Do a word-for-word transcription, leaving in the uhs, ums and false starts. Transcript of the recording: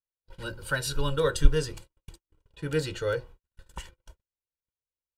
Francisco Lindor, too busy. Too busy, Troy.